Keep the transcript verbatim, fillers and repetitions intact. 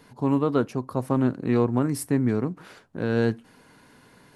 Bu konuda da çok kafanı yormanı istemiyorum.